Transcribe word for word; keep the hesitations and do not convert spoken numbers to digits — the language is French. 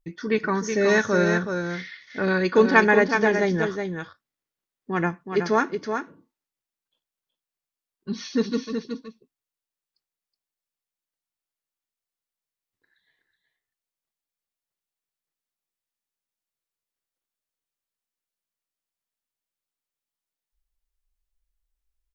tous les cancers, tous les cancers euh, euh, et contre euh, la maladie d'Alzheimer. Voilà. voilà. Et toi Et toi